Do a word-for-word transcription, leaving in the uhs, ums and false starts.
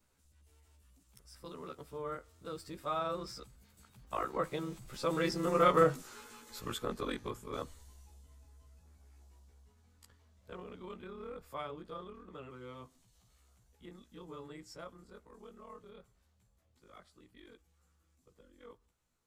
This folder we're looking for. Those two files aren't working for some reason or whatever, so we're just going to delete both of them. Then we're going to go into the file we downloaded a minute ago. You, you will need seven zip or WinRAR to, to actually view it, but there you go.